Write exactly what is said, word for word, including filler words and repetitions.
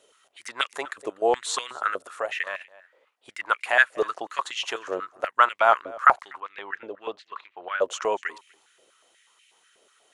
He did not think of the warm sun and of the fresh air. He did not care for the little cottage children that ran about and prattled when they were in the woods looking for wild strawberries.